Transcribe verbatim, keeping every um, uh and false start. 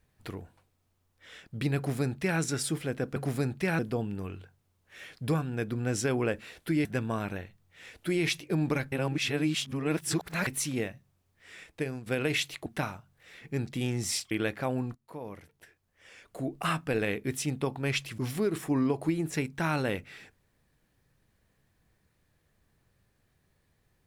Binecuvântează suflete pe cuvântează Domnul. Doamne Dumnezeule, Tu ești de mare, Tu ești îmbrăcărăm și riștul ție. Te învelești cu Ta, întinzi-le ca un cort. Cu apele îți întocmești vârful locuinței Tale.